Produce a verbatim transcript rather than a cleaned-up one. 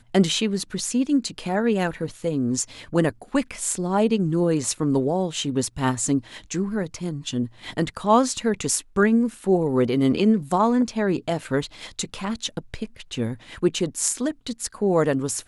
and she was proceeding to carry out her things when a quick sliding noise from the wall she was passing drew her attention and caused her to spring forward in an involuntary effort to catch a picture which had slipped its cord and was